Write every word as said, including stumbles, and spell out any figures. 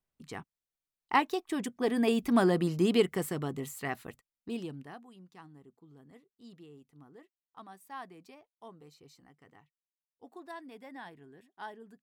Erkek çocukların eğitim alabildiği bir kasabadır Stratford. William da bu imkanları kullanır, iyi bir eğitim alır ama sadece on beş yaşına kadar. Okuldan neden ayrılır? Ayrıldık